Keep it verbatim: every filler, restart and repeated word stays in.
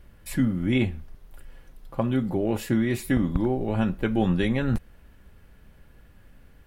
Sui. Kan du gå sui stugo og hente bondingen?